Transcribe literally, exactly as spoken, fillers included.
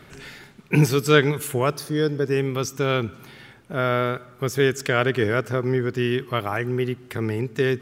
sozusagen fortführen bei dem, was, der, äh, was wir jetzt gerade gehört haben über die oralen Medikamente,